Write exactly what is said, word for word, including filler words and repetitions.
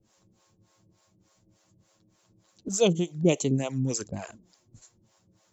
Зажигательная музыка